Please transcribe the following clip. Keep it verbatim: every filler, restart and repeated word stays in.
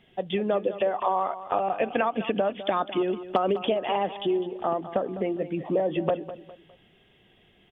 I do know that there are, uh, if an officer does stop you, um, he can't ask you um, certain things if he smells you, but